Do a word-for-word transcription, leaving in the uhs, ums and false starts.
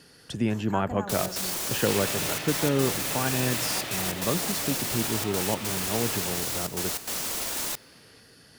to the N G M I podcast, a show where I talk about crypto and finance and mostly speak to people who are a lot more knowledgeable about all this.